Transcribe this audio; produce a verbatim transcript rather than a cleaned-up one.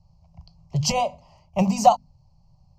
Legit. And these are